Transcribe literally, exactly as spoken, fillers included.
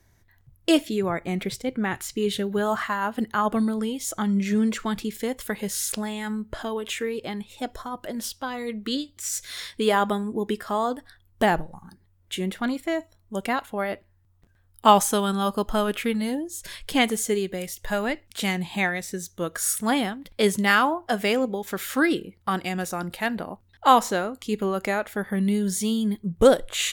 If you are interested, Matt Spezia will have an album release on June twenty-fifth for his slam, poetry, and hip-hop inspired beats. The album will be called Babylon. June twenty-fifth, look out for it. Also in local poetry news, Kansas City-based poet Jen Harris's book Slammed is now available for free on Amazon Kindle. Also, keep a lookout for her new zine Butch,